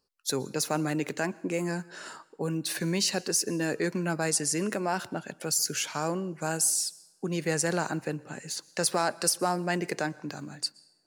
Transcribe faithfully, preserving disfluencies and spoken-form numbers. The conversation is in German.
So, das waren meine Gedankengänge. Und für mich hat es in der irgendeiner Weise Sinn gemacht, nach etwas zu schauen, was universeller anwendbar ist. Das war, das waren meine Gedanken damals.